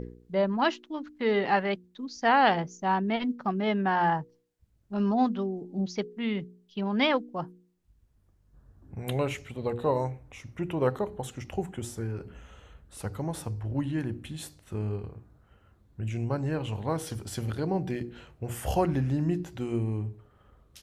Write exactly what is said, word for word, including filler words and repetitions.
Ben moi, je trouve que avec tout ça, ça amène quand même à un monde où on ne sait plus qui on est ou quoi. Ouais, je suis plutôt d'accord, hein. Je suis plutôt d'accord parce que je trouve que c'est, ça commence à brouiller les pistes, euh, mais d'une manière, genre là, c'est c'est vraiment des, on frôle les limites de,